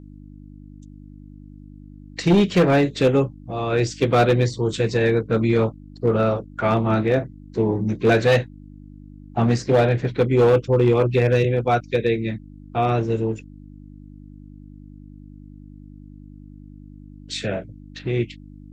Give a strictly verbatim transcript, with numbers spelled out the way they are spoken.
ठीक है भाई, चलो आ, इसके बारे में सोचा जाएगा कभी और। थोड़ा काम आ गया तो निकला जाए। हम इसके बारे में फिर कभी और थोड़ी और गहराई में बात करेंगे। हाँ जरूर। अच्छा। ठीक।